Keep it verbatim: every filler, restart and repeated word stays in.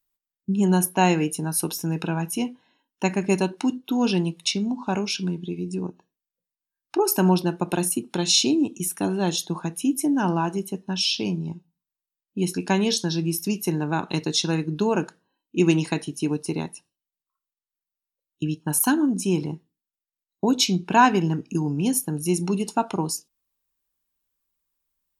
Не настаивайте на собственной правоте, так как этот путь тоже ни к чему хорошему не приведет. Просто можно попросить прощения и сказать, что хотите наладить отношения. Если, конечно же, действительно вам этот человек дорог, и вы не хотите его терять. И ведь на самом деле очень правильным и уместным здесь будет вопрос: